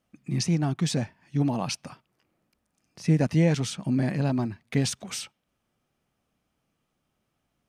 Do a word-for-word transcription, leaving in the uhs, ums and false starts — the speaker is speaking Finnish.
niin siinä on kyse Jumalasta. Siitä, että Jeesus on meidän elämän keskus.